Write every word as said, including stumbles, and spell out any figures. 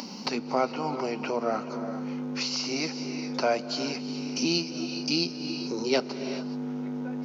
Ты подумай, дурак, все такие и и нет.